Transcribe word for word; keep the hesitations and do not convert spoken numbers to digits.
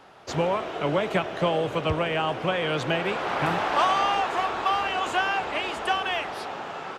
It's more a wake-up call for the Real players, maybe. And oh, from miles out, he's done it!